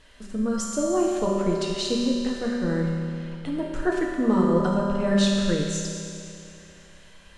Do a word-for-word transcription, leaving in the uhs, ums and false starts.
The most delightful creature she had ever heard, and the perfect model of a parish priest.